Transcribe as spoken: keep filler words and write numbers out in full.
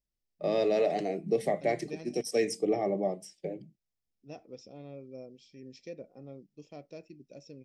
اه لا لا، انا الدفعه بتاعتي عندنا. كمبيوتر ساينس كلها على بعض، فاهم. لا بس انا لا- مش مش كده، انا الدفعه بتاعتي بتقسم